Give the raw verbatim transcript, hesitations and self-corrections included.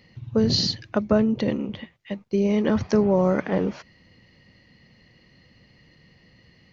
was abandoned at the end of the war and